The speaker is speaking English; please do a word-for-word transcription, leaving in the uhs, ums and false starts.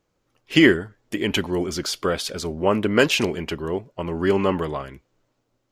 Here, the integral is expressed as a one-dimensional integral on the real number line.